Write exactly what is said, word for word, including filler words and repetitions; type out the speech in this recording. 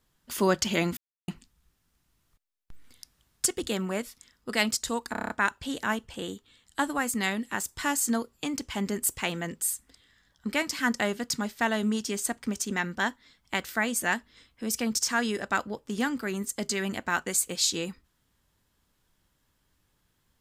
Look forward to hearing from you. To begin with, we're going to talk about P I P, otherwise known as Personal Independence Payments. I'm going to hand over to my fellow media subcommittee member, Ed Fraser, who is going to tell you about what the Young Greens are doing about this issue.